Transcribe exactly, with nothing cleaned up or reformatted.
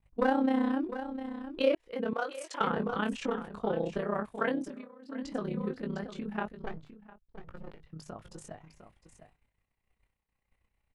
Well, ma'am, well, ma'am, if in a month's time I'm short of coal, there are friends of yours in Tilling who can let you have, let you have, permitted himself to say.